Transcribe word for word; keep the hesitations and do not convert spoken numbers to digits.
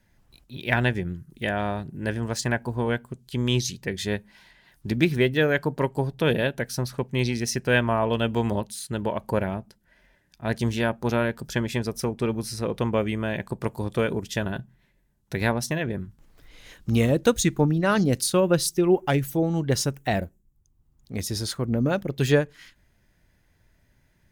Já nevím, já nevím vlastně, na koho jako tím míří, takže kdybych věděl, jako pro koho to je, tak jsem schopný říct, jestli to je málo nebo moc, nebo akorát, ale tím, že já pořád jako přemýšlím za celou tu dobu, co se o tom bavíme, jako pro koho to je určené, tak já vlastně nevím. Mně to připomíná něco ve stylu iPhone deset R. Jestli se shodneme, protože